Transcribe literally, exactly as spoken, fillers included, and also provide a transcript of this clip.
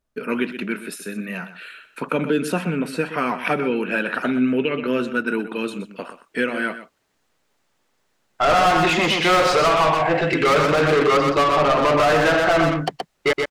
راجل كبير في السن يعني. فكان بينصحني نصيحة حابب أقولها لك عن موضوع الجواز بدري والجواز متأخر، إيه رأيك؟ انا ما عنديش مشكله الصراحه في حته الجواز بدري والجواز متاخر، انا برضه عايز افهم